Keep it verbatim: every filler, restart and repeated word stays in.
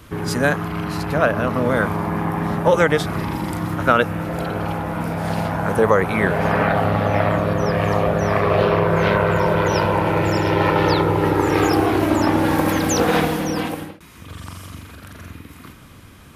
See that? She's got it. I don't know where. Oh, there it is. I found it. Right there by her ear.